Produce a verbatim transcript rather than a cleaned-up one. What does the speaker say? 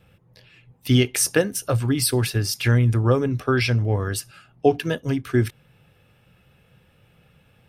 The expense of resources during the Roman-Persian Wars ultimately proved